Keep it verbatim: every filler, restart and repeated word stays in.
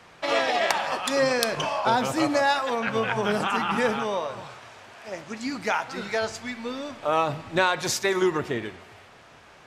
Yeah, yeah, I've seen that one before. That's a good one. Hey, what do you got, dude? You got a sweet move? Uh, nah, just stay lubricated.